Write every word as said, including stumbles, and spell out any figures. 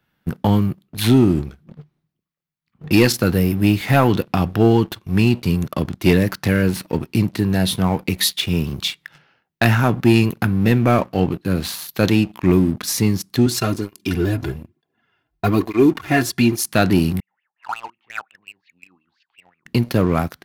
on Zoom. Yesterday, we held a board meeting of directors of International Exchange. I have been a member of the study group since two thousand eleven. Our group has been studying how Japanese youth interact